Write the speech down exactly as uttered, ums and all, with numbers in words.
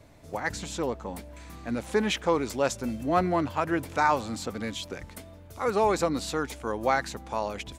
wax or silicone, and the finished coat is less than one one hundred thousandth of an inch thick. I was always on the search for a wax or polish to